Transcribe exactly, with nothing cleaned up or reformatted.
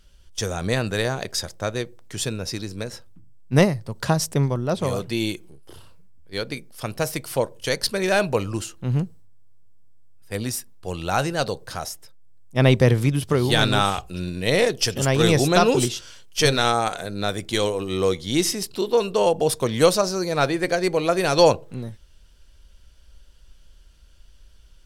Και δαμέ, Ανδρέα, εξαρτάται ποιος είναι να σύρεις μέσα. Ναι, το casting πολλά σοβαρά. Διότι, διότι Fantastic Four και X-Men είδαμε πολλούς. Mm-hmm. Θέλεις πολλά δυνατό cast. Για να υπερβεί τους προηγούμενους. Για να, ναι, και τους προηγούμενους και να, να δικαιολογήσεις τούτον το πως κολλιώσασαι για να δείτε κάτι πολλά δυνατό. Ναι.